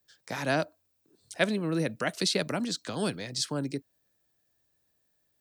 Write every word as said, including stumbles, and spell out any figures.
got up. Haven't even really had breakfast yet, but I'm just going, man. I just wanted to get